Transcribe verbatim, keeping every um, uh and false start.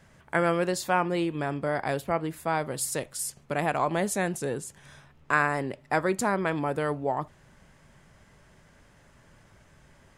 I remember this family member, I was probably five or six, but I had all my senses. And every time my mother walked